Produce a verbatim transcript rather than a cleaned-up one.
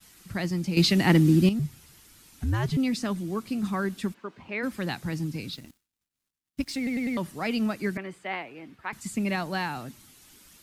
presentation at a meeting. Imagine yourself working hard to prepare for that presentation. Picture yourself writing what you're going to say and practicing it out loud.